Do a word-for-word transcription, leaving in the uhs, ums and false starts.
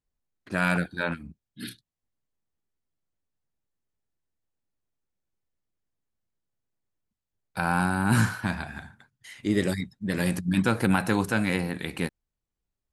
Claro, claro. Ah, y de los, de los instrumentos que más te gustan es, es que